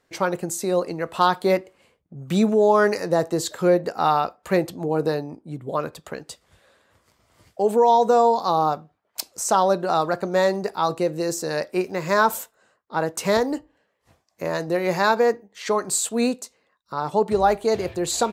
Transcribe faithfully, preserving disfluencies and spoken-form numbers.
trying to conceal in your pocket, be warned that this could uh, print more than you'd want it to print. Overall though, uh, solid uh, recommend. I'll give this a eight and a half out of ten. And there you have it, short and sweet. I uh, hope you like it. If there's something